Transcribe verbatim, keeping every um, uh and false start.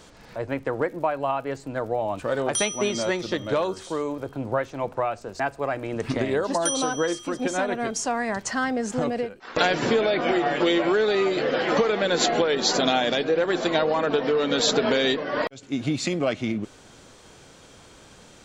I think they're written by lobbyists and they're wrong. Try to I think these things should the go through the congressional process. That's what I mean to change. The earmarks are great for Connecticut. Senator, I'm sorry, our time is limited. Okay. I feel like we, we really put him in his place tonight. I did everything I wanted to do in this debate. He seemed like he